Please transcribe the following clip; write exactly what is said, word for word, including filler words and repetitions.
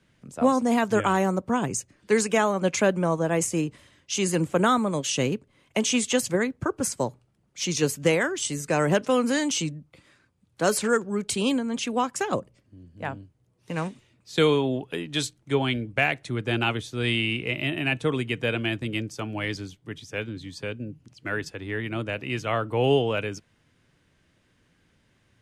themselves. Well, they have their yeah. eye on the prize. There's a gal on the treadmill that I see. She's in phenomenal shape, and she's just very purposeful. She's just there. She's got her headphones in. She does her routine, and then she walks out. Mm-hmm. Yeah. You know? So just going back to it then, obviously, and, and I totally get that. I mean, I think in some ways, as Richie said, and as you said, and as Mary said here, you know, that is our goal. That is